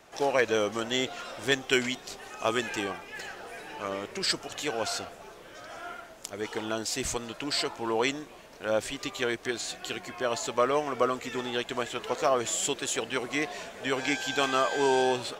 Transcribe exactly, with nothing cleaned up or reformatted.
Score est de mener vingt-huit à vingt et un. Euh, touche pour Tyros. Avec un lancer fond de touche pour Laurine. Lafitte qui récupère, qui récupère ce ballon. Le ballon qui donne directement sur le trois quarts. Avec sauté sur Durguet. Durguet qui donne au,